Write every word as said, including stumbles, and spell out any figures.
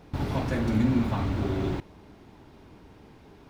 ขอบใจมึงที่มึงฟังกู